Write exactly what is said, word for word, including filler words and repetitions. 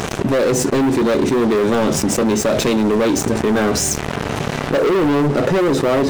but it's only if you like if you want to be advanced and suddenly start changing the weights and stuff for your mouse. But all in all, appearance wise,